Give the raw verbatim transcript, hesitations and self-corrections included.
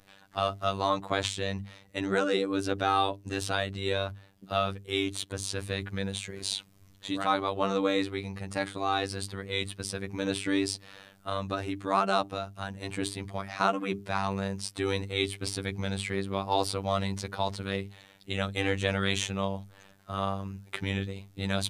a, a long question. And really it was about this idea of age specific ministries. She's right. talking about one of the ways we can contextualize is through age specific ministries. Um, but he brought up a, an interesting point. How do we balance doing age specific ministries while also wanting to cultivate, you know, intergenerational um, community, you know,